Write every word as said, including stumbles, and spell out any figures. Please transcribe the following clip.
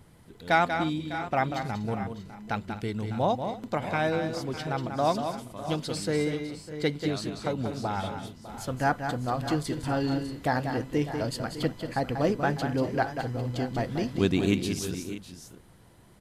កាលពីប្រាំឆ្នាំមុនតាំងពីពេលនោះមកប្រហែលមួយឆ្នាំម្ដងខ្ញុំសរសេរចេញជាសៀវភៅមួយបាល់សម្រាប់ចំណងជើងសៀវភៅការនិទេសដោយស្ម័គ្រចិត្តហេតុអ្វីបានជាលោកដាក់ចំណងជើងបែបនេះ